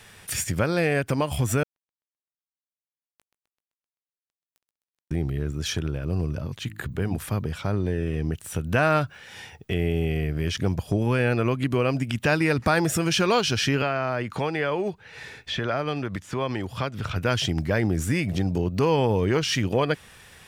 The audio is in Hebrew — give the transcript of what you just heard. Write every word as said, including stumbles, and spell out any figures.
פסטיבל התמר חוזר. זה של אלון אולרצ'יק במופע בהיכל מצדה, ויש גם בחור אנלוגי בעולם דיגיטלי אלפיים עשרים ושלוש, השיר האיקוני ההוא של אלון בביצוע מיוחד וחדש עם גיא מזיג, ג'ין בורדו, יושי, רונה.